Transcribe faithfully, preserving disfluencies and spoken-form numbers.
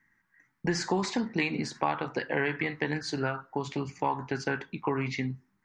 This coastal plain is part of the Arabian Peninsula Coastal Fog Desert ecoregion.